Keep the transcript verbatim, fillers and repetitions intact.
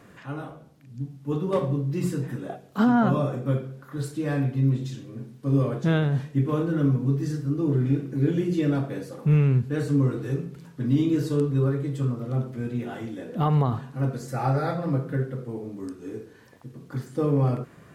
ஆனா பொதுவா புத்திசத்துல இப்ப கிறிஸ்டியானிட்டின்னு வச்சிருக்கோம் பொதுவா வச்சு இப்ப வந்து நம்ம புத்திசத்து வந்து ஒரு ரிலிஜியனா பேசுறோம். பேசும்பொழுது இப்ப நீங்க சொல்றது வரைக்கும் சொன்னதெல்லாம் பெரிய ஹை லெவல். ஆமா. ஆனா இப்ப சாதாரண மக்கள்கிட்ட போகும்பொழுது இப்ப கிறிஸ்தவ